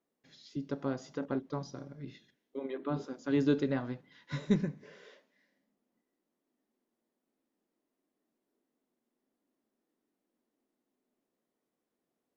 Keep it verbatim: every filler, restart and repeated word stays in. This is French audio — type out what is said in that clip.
Si t'as pas, si t'as pas le temps, ça, il vaut mieux pas, ça, ça risque de t'énerver.